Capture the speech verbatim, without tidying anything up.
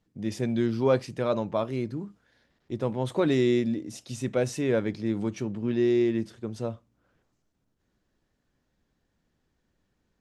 des scènes de joie, et cetera dans Paris et tout. Et t'en penses quoi, les, les- ce qui s'est passé avec les voitures brûlées, les trucs comme ça?